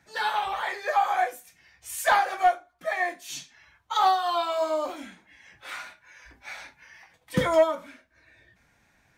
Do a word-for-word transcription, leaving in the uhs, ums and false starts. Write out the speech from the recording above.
No, I lost! Son of a bitch! Oh! Two up!